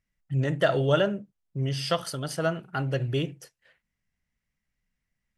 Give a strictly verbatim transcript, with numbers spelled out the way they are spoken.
ان انت اولا مش شخص مثلا عندك بيت